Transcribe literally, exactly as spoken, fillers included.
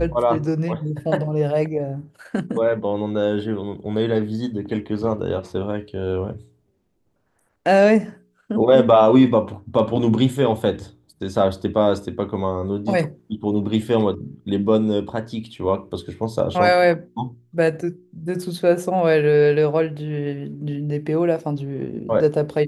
Toutes les Voilà. données Ouais. font dans les règles. Ouais, bah, on en a, j'ai- on on a eu la visite de quelques-uns d'ailleurs, c'est vrai que ouais. Ah ouais? Ouais, bah oui, bah pour- pas pour nous briefer en fait. C'était ça, c'était pas, c'était pas comme un audit, Ouais, pour nous briefer en mode les bonnes pratiques, tu vois, parce que je pense que ça a ouais, changé. ouais. Bah, de, de toute façon, ouais, le, le rôle du, du D P O, là, enfin, du Ouais. Data